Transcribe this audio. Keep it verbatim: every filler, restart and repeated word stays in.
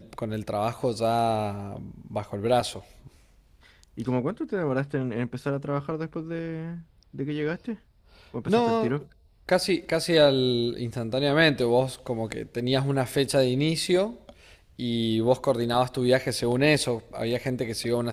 con el trabajo ya bajo el brazo. ¿Y como cuánto te demoraste en, en empezar a trabajar después de, de que llegaste? ¿O empezaste al No, tiro? casi, casi al instantáneamente. Vos como que tenías una fecha de inicio y vos coordinabas tu viaje según eso. Había gente que se iba una